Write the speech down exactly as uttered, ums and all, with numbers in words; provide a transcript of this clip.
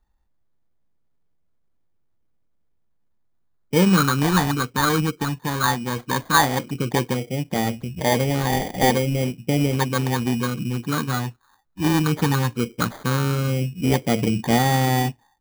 Pô, mano, eu me lembro, até hoje eu tenho colegas dessa época que eu tenho contato. Era, uma, era um período da minha vida muito legal. E não tinha nenhuma preocupação, ia pra brincar,